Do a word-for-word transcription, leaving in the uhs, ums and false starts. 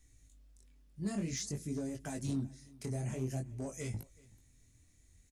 نه ریش سفیدای قدیم که در حقیقت با